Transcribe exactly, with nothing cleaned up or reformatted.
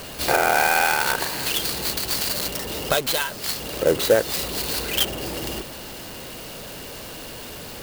Uh, five shots. Five shots.